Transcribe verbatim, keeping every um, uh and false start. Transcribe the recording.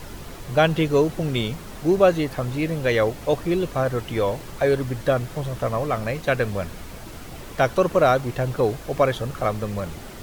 गान्धीखौ फुंनि गु बाजि थामजि रिंगायाव अखिल भारतीय आयुर्बिज्ञान फसंथानाव लांनाय जादोंमोन। डाक्टरफोरा बिथांखौ अपारेसन खालामदोंमोन।